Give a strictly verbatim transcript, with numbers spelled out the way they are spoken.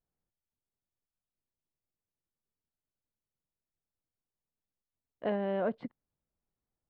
Ee, açık